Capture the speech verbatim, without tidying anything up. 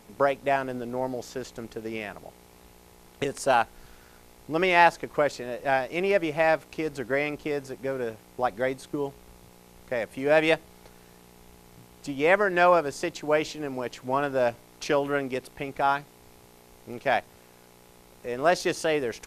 breakdown in the normal system to the animal. It's, uh, let me ask a question. Uh, any of you have kids or grandkids that go to like grade school? Okay, a few of you. Do you ever know of a situation in which one of the children gets pink eye? Okay. And let's just say there's